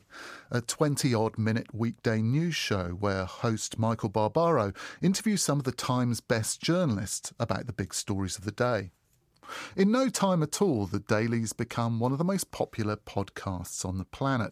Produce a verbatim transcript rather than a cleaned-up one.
a twenty-odd minute weekday news show where host Michael Barbaro interviews some of the Times' best journalists about the big stories of the day. In no time at all, The Daily's become one of the most popular podcasts on the planet.